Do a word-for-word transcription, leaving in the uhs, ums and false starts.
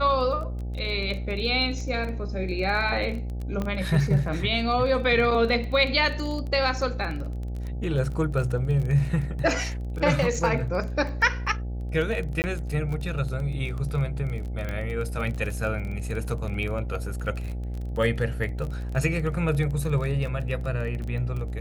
todo, eh, experiencia, responsabilidades, los beneficios también, obvio, pero después ya tú te vas soltando. Y las culpas también. Pero, exacto. Bueno, creo que tienes, tienes mucha razón y justamente mi, mi amigo estaba interesado en iniciar esto conmigo, entonces creo que voy perfecto. Así que creo que más bien justo le voy a llamar ya para ir viendo lo que